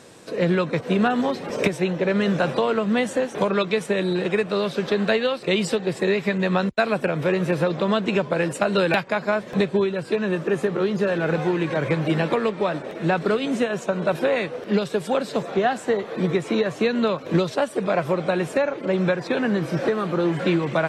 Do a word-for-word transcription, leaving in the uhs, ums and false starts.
Es lo que estimamos, que se incrementa todos los meses, por lo que es el decreto doscientos ochenta y dos, que hizo que se dejen de mandar las transferencias automáticas para el saldo de las cajas de jubilaciones de trece provincias de la República Argentina. Con lo cual, la provincia de Santa Fe, los esfuerzos que hace y que sigue haciendo, los hace para fortalecer la inversión en el sistema productivo, para